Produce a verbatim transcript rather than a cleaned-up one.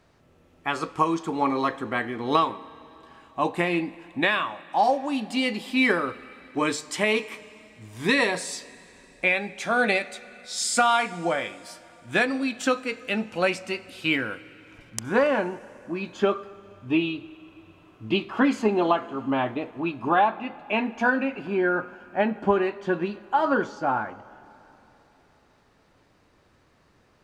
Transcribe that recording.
as opposed to one electromagnet alone. Okay, now all we did here was take this and turn it sideways. Then we took it and placed it here. Then we took the decreasing electromagnet, we grabbed it and turned it here and put it to the other side.